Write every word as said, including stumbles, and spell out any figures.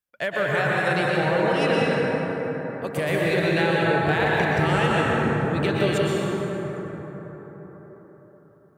ever had with any foreign leader. Okay, we're going to now go back in time and we get those